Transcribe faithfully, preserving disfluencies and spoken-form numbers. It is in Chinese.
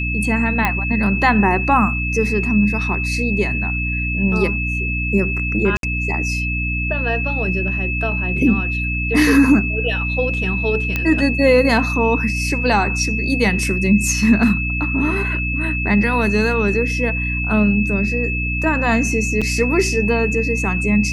以前还买过那种蛋白棒，就是他们说好吃一点的，嗯，嗯也不行，也也吃不下去。蛋白棒我觉得还倒还挺好吃的，就是有点齁甜齁甜的。对对对，有点齁，吃不了，吃不一点吃不进去。反正我觉得我就是，嗯，总是断断续续，时不时的就是想坚持